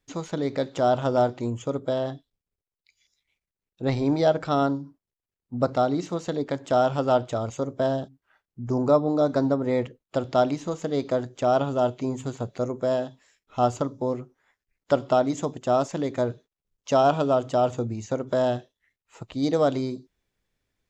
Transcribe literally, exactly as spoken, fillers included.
सौ से लेकर चार हज़ार तीन सौ रुपये। रहीम यार खान बतालीस सौ से लेकर चार हज़ार चार सौ रुपये। डूंगा बूंगा गंदम रेट तरतालीस सौ से लेकर चार हज़ार तीन सौ सत्तर रुपये। हासलपुर तरतालीस सौ पचास से लेकर चार हज़ार चार सौ बीस रुपये। फ़कीर वाली